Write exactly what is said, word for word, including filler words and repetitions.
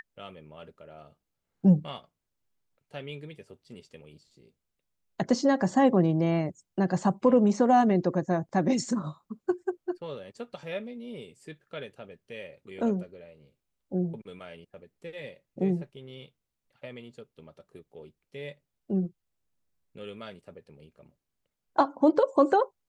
ラーメンもあるから、うん。まあ、タイミング見てそっちにしてもいいし。私なんか最後にね、なんか札うん。幌味噌ラーメンとかさ、食べそう。そうだね。ちょっと早めにスープカレー食べて、夕うん、方ぐらいに、うん、混む前に食べて、で、うん、先に、早めにちょっとまた空港行って、うん。乗る前に食べてもいいかも。あ、本当本当？